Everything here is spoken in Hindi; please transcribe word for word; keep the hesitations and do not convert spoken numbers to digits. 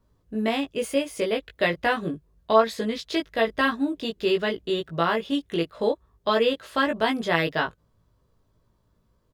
मैं इसे सिलेक्ट करता हूँ और सुनिश्चित करता हूँ कि केवल एक बार ही क्लिक हो और एक फ़र बन जाएगा।